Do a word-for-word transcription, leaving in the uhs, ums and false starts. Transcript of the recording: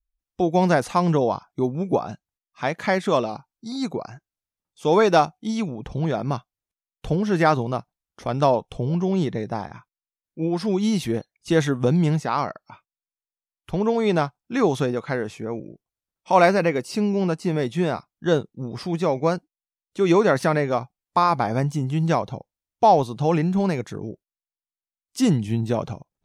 不光在沧州啊有武馆，还开设了医馆，所谓的医武同源嘛。童氏家族呢传到童忠义这一代啊，武术医学皆是闻名遐迩啊。童忠义呢六岁就开始学武，后来在这个清宫的禁卫军啊任武术教官，就有点像这个八百万禁军教头豹子头林冲那个职务。禁军教头